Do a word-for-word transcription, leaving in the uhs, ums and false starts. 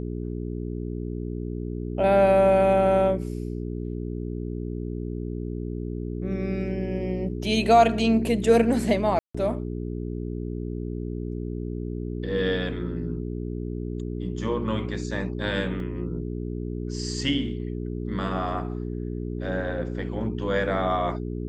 Eh, mm, ti ricordi in che giorno sei morto? Ehm, il giorno in che senso? Sì, ma eh, fai conto era